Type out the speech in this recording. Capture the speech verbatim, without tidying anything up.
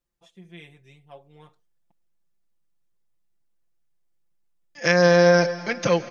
Poste verde, alguma. É, então,